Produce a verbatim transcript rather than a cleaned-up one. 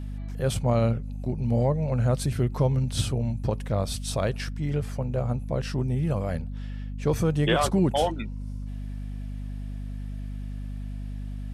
Erstmal guten Morgen und herzlich willkommen zum Podcast Zeitspiel von der Handballschule Niederrhein. Ich hoffe, dir geht's ja, gut. Guten Morgen.